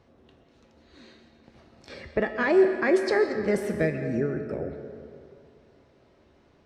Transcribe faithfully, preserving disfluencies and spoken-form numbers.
But I, I started this about a year ago.